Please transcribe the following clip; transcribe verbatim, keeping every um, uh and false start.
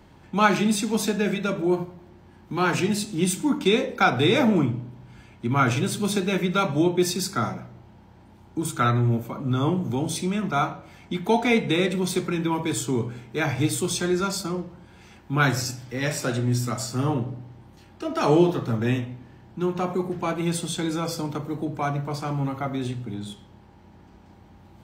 Imagine se você der vida boa. Imagine se... Isso porque cadeia é ruim. Imagina se você der vida boa para esses caras. Os caras não vão, não vão se emendar. E qual que é a ideia de você prender uma pessoa? É a ressocialização. Mas essa administração, tanta outra também, não está preocupada em ressocialização, está preocupada em passar a mão na cabeça de preso.